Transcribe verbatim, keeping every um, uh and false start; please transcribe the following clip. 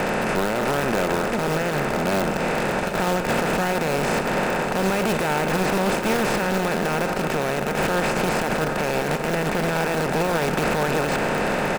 forever and ever. Amen. Amen. Collect for Fridays. Almighty God, whose most dear Son went not up to joy, but first he suffered pain, and entered not into glory before he was